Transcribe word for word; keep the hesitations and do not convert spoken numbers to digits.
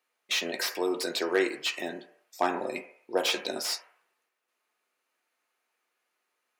explodes into rage and, finally, wretchedness.